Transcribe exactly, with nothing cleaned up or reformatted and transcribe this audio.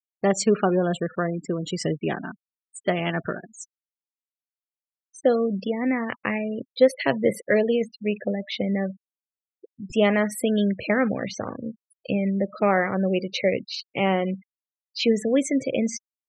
That's who Fabiola is referring to when she says Diana. It's Diana Perez. So Diana, I just have this earliest recollection of Diana singing Paramore songs in the car on the way to church, and she was always into in-